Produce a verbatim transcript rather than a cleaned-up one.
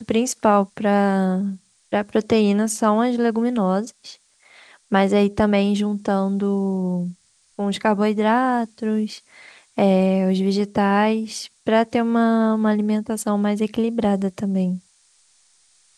principal para para proteína são as leguminosas, mas aí também juntando com os carboidratos, é, os vegetais, para ter uma, uma alimentação mais equilibrada também.